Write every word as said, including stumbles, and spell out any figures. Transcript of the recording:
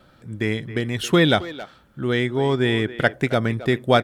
de Venezuela, luego de prácticamente cuatro